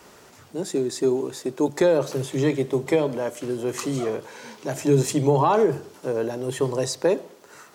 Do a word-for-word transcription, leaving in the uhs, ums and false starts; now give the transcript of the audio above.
C'est, c'est, c'est au cœur, c'est un sujet qui est au cœur de la philosophie, euh, de la philosophie morale, euh, la notion de respect.